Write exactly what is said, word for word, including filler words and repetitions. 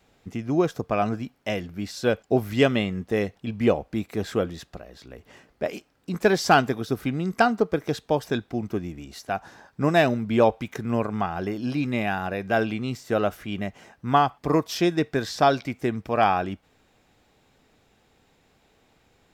ventidue sto parlando di Elvis, ovviamente il biopic su Elvis Presley. Beh, interessante questo film, intanto perché sposta il punto di vista, non è un biopic normale, lineare dall'inizio alla fine, ma procede per salti temporali.